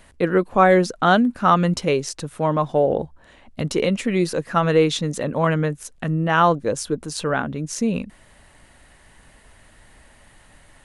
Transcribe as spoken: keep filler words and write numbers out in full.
It requires uncommon taste to form a whole and to introduce accommodations and ornaments analogous with the surrounding scene.